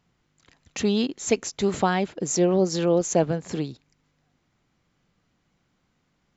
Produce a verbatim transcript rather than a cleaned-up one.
three six two five zero zero seven three